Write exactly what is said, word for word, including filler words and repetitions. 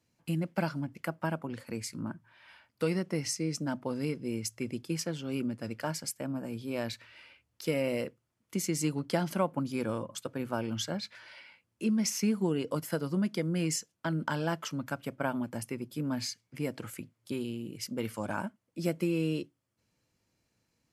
είναι πραγματικά πάρα πολύ χρήσιμα. Το είδατε εσείς να αποδίδει στη δική σας ζωή με τα δικά σας θέματα υγείας και τη συζύγου και ανθρώπων γύρω στο περιβάλλον σας. Είμαι σίγουρη ότι θα το δούμε κι εμείς αν αλλάξουμε κάποια πράγματα στη δική μας διατροφική συμπεριφορά, γιατί